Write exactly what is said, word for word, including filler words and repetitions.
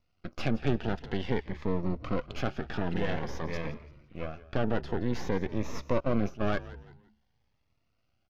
ten people have to be hit before we'll put traffic calming yeah, or something. Yeah, yeah. Going back to what you said, it is spot on. It's like